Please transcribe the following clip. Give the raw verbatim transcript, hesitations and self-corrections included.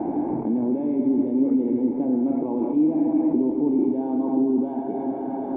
أنه لا يجوز أن يعمل الإنسان المكر والحيلة في الوصول إلى مطلوباته